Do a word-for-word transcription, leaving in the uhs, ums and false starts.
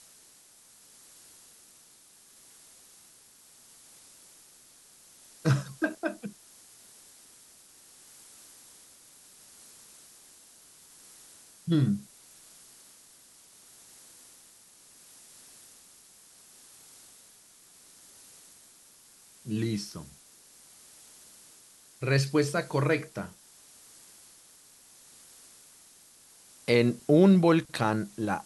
Hmm. Listo. Respuesta correcta. En un volcán, la